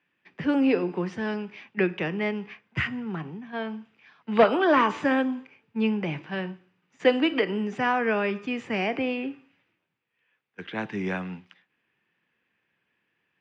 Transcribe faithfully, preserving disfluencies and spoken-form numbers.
Thương hiệu của sơn được trở nên thanh mảnh hơn. Vẫn là sơn nhưng đẹp hơn. Sơn quyết định sao rồi? Chia sẻ đi. Thực ra thì um,